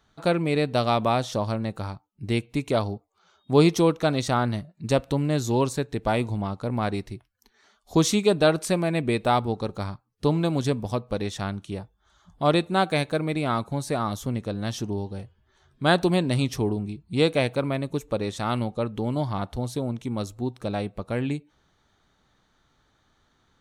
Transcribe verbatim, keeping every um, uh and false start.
کر میرے دغاباز شوہر نے کہا، دیکھتی کیا ہو، وہی چوٹ کا نشان ہے جب تم نے زور سے تپائی گھما کر ماری تھی۔ خوشی کے درد سے میں نے بےتاب ہو کر کہا، تم نے مجھے بہت پریشان کیا، اور اتنا کہہ کر میری آنکھوں سے آنسو نکلنا شروع ہو گئے۔ میں تمہیں نہیں چھوڑوں گی، یہ کہہ کر میں نے کچھ پریشان ہو کر دونوں ہاتھوں سے ان کی مضبوط کلائی پکڑ لی